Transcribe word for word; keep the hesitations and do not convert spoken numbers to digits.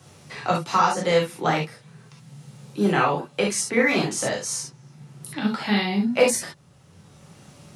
of positive, like, you know, experiences. Okay. It's